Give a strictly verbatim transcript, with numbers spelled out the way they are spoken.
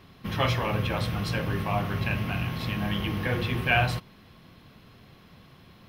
truss rod adjustments every five or ten minutes. You know, you go too fast,